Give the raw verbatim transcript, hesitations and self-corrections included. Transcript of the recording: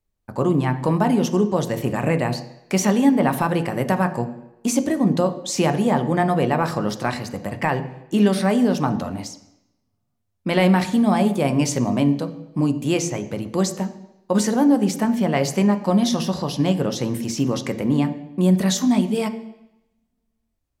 A Coruña con varios grupos de cigarreras que salían de la fábrica de tabaco y se preguntó si habría alguna novela bajo los trajes de percal y los raídos mantones. Me la imagino a ella en ese momento, muy tiesa y peripuesta, observando a distancia la escena con esos ojos negros e incisivos que tenía, mientras una idea